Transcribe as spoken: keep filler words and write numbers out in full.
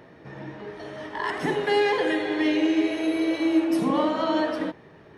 I can barely breathe towards you.